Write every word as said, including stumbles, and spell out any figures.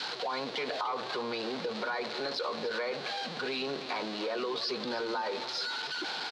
pointed out to me the brightness of the red, green, and yellow signal lights.